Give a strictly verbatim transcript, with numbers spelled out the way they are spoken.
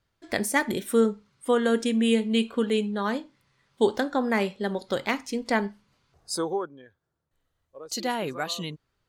Cảnh sát địa phương Volodymyr Nikulin nói, vụ tấn công này là một tội ác chiến tranh. Today, Russian